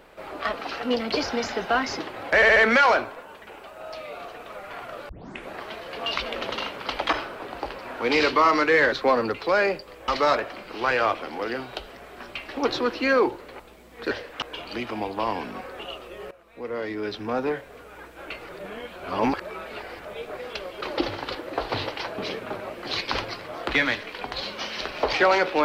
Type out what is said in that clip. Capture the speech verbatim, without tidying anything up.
I, I mean, I just missed the bus. Hey, hey, Melon! We need a bombardier. Just want him to play. How about it? Lay off him, will you? What's with you? Just leave him alone. What are you, his mother? No. Gimme. Killing a plane.